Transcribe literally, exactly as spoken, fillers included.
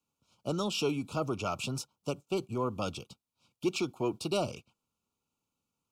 And they'll show you coverage options that fit your budget. Get your quote today